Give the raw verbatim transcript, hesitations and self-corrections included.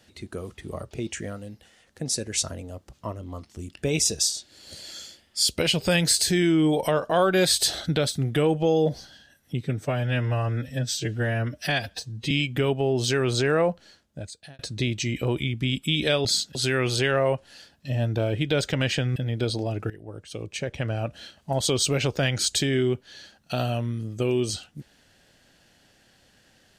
to go to our Patreon and consider signing up on a monthly basis. Special thanks to our artist, Dustin Goebel. You can find him on Instagram at d goebel zero zero. That's at D G O E B E L zero zero. And uh, he does commission, and he does a lot of great work, so check him out. Also, special thanks to um, those